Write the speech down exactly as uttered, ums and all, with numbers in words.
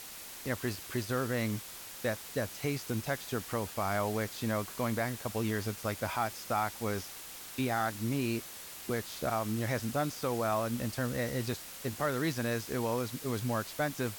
you know, pres preserving that, that taste and texture profile, which, you know, going back a couple of years, it's like the hot stock was Beyond Meat, which, um, you know, hasn't done so well in, in terms, it, it just, and part of the reason is, it, well, it was, it was more expensive,